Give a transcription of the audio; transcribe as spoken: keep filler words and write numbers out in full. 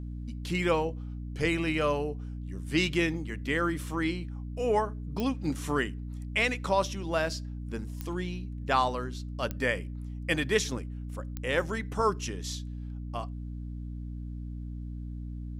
keto, paleo, you're vegan, you're dairy-free, or gluten-free. And it costs you less than three dollars a day. And additionally, for every purchase, uh,